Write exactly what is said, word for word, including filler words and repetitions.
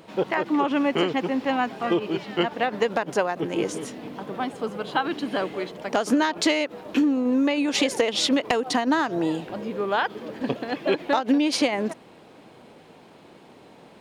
Tak, możemy coś na ten temat powiedzieć. Naprawdę bardzo ładny jest. A to Państwo z Warszawy czy z Ełku jeszcze tak? To znaczy, my już jesteśmy Ełczanami. Od ilu lat? Od miesięcy.